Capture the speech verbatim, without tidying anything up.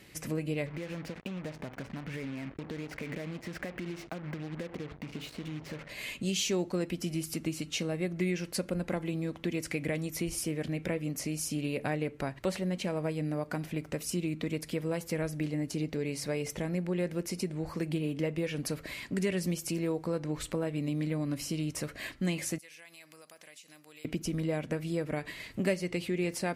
В лагерях беженцев и недостатка снабжения. У турецкой границы скопились от двух до трех тысяч сирийцев. Еще около пятьдесят тысяч человек движутся по направлению к турецкой границе из северной провинции Сирии Алеппо. После начала военного конфликта в Сирии турецкие власти разбили на территории своей страны более двадцати двух лагерей для беженцев, где разместили около двух с половиной миллионов сирийцев. На их содержание было потрачено более пяти миллиардов евро. Газета «Хюриет» сообщила,